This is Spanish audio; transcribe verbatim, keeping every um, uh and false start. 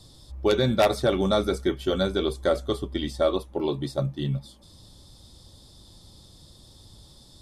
Pueden darse algunas descripciones de los cascos utilizados por los bizantinos.